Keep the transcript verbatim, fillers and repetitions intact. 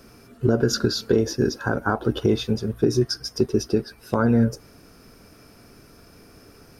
Lebesgue spaces have applications in physics, statistics, finance,